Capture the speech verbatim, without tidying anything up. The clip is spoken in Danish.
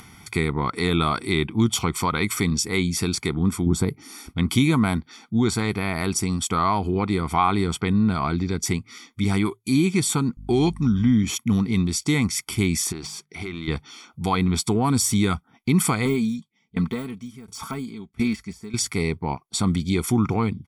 eller et udtryk for, at der ikke findes A I-selskaber uden for U S A. Men kigger man U S A, der er alting større, hurtigere, farligere og spændende og alle de der ting. Vi har jo ikke sådan åbenlyst nogle investeringscases, Helge, hvor investorerne siger, inden for A I, jamen der er det de her tre europæiske selskaber, som vi giver fuld drøn.